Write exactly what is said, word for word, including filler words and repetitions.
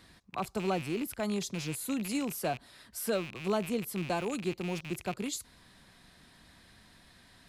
Автовладелец, конечно же, судился с владельцем дороги. Это может быть как рижский